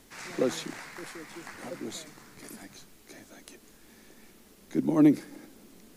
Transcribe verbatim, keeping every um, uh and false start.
Bless you. God bless you. Okay, thanks. Okay, thank you. Good morning.